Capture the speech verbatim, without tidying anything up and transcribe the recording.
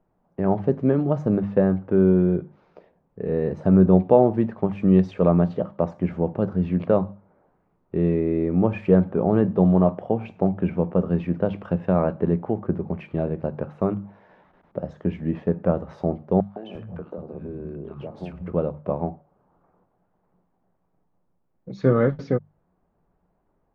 Et en fait, même moi, ça me fait un peu... euh, ça me donne pas envie de continuer sur la matière parce que je vois pas de résultat. Et moi, je suis un peu honnête dans mon approche. Tant que je vois pas de résultat, je préfère arrêter les cours que de continuer avec la personne parce que je lui fais perdre son temps, je fais perdre de l'argent surtout à leurs parents. C'est vrai, c'est vrai.